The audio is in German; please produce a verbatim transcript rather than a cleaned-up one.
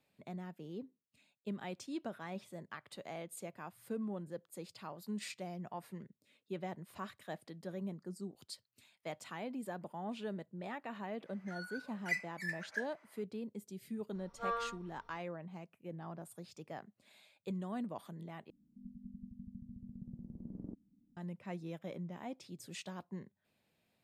In N R W. Im I T-Bereich sind aktuell ca. fünfundsiebzigtausend Stellen offen. Hier werden Fachkräfte dringend gesucht. Wer Teil dieser Branche mit mehr Gehalt und mehr Sicherheit werden möchte, für den ist die führende Tech-Schule Ironhack genau das Richtige. In neun Wochen lernt ihr eine Karriere in der I T zu starten.